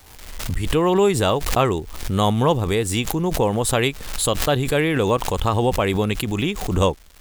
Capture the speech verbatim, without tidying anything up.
ভিতৰলৈ যাওক আৰু নম্ৰভাৱে যিকোনো কৰ্মচাৰীক স্বত্বাধিকাৰীৰ লগত কথা হ'ব পাৰিব নেকি বুলি সোধক।